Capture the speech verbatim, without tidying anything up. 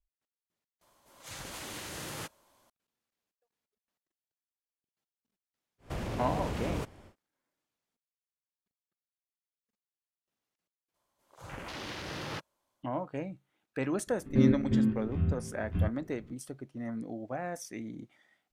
Oh, ok. Oh, ok. Perú está teniendo muchos productos. Actualmente he visto que tienen uvas y